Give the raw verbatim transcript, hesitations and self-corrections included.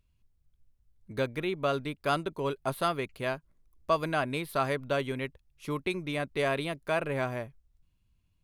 ਗਗਰੀਬਲ ਦੀ ਕੰਧ ਕੋਲ ਅਸਾਂ ਵੇਖਿਆ, ਭਵਨਾਨੀ ਸਾਹਿਬ ਦਾ ਯੁਨਿਟ ਸ਼ੂਟਿੰਗ ਦੀਆਂ ਤਿਆਰੀਆਂ ਕਰ ਰਿਹਾ ਹੈ.